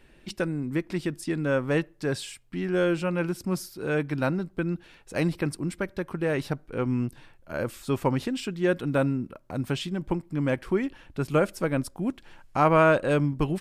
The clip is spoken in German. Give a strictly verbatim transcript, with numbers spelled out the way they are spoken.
ich dann wirklich jetzt hier in der Welt des Spielejournalismus äh, gelandet bin, ist eigentlich ganz unspektakulär. Ich habe ähm, so vor mich hin studiert und dann an verschiedenen Punkten gemerkt, hui, das läuft zwar ganz gut, aber ähm, beruflich